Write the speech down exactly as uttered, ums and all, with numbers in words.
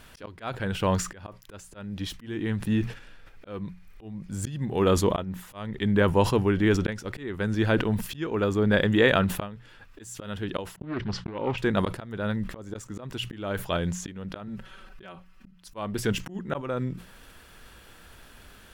ich auch gar keine Chance gehabt, dass dann die Spiele irgendwie ähm, um sieben oder so anfangen in der Woche, wo du dir so denkst, okay, wenn sie halt um vier oder so in der N B A anfangen, ist zwar natürlich auch früh, ich muss früher aufstehen, aber kann mir dann quasi das gesamte Spiel live reinziehen und dann, ja, zwar ein bisschen sputen, aber dann